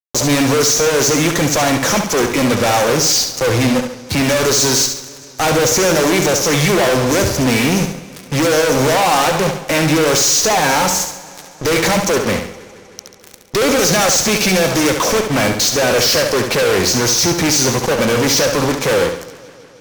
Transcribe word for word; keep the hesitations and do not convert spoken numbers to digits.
me in verse four is that you can find comfort in the valleys, for he, he notices, I will fear no evil, for you are with me. Your rod and your staff, they comfort me. David is now speaking of the equipment that a shepherd carries. And there's two pieces of equipment every shepherd would carry.